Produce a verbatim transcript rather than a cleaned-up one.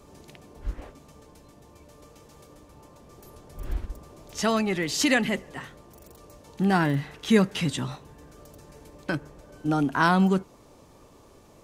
정의를 실현했다. 날 기억해줘. 넌 아무것도